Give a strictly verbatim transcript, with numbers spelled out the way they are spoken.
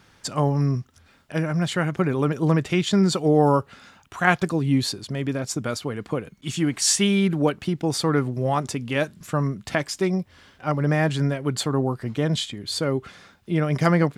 its own, I'm not sure how to put it, lim- limitations or practical uses. Maybe that's the best way to put it. If you exceed what people sort of want to get from texting, I would imagine that would sort of work against you. So, you know, in coming up